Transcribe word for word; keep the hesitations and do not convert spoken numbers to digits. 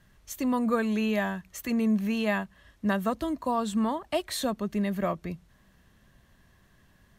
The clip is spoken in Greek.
στη Μογγολία, στην Ινδία, να δω τον κόσμο έξω από την Ευρώπη.